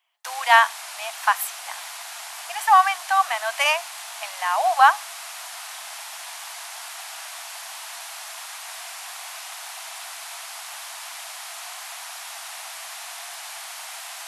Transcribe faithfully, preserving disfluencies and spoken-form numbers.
me fascina. Y en ese momento me anoté en la UBA